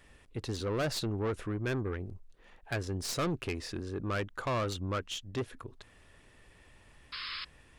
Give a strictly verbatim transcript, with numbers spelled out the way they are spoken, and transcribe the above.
It is a lesson worth remembering, as in some cases it might cause much difficulty.